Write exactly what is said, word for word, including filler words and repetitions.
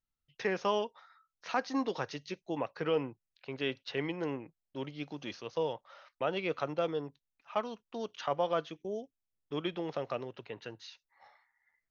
밑에서 사진도 같이 찍고 막 그런 굉장히 재밌는 놀이기구도 있어서 만약에 간다면 하루 또 잡아가지고 놀이동산 가는 것도 괜찮지.